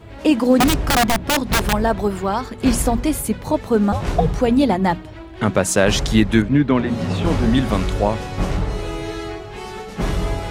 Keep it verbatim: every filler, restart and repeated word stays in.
Égrené comme des porcs devant l'abreuvoir, il sentait ses propres mains empoigner la nappe. Un passage qui est devenu dans l'édition deux mille vingt-trois